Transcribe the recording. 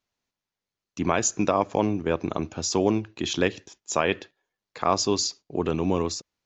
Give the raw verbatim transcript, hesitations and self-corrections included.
Die meisten davon werden an Person, Geschlecht, Zeit, Kasus oder Numerus